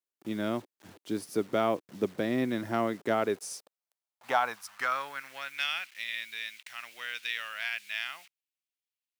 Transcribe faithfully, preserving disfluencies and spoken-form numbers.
you know, just about the band and how it got its got its go and whatnot, and, and kind of where they are at now.